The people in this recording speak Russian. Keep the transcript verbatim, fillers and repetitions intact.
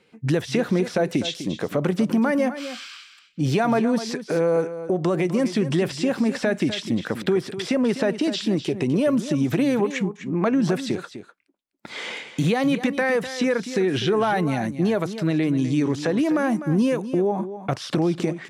для всех моих соотечественников. Обратите внимание, я молюсь э, о благоденствии для всех моих соотечественников. То есть все мои соотечественники – это немцы, евреи, в общем, молюсь за всех. Я не питаю в сердце желания ни о восстановлении Иерусалима, ни о отстройке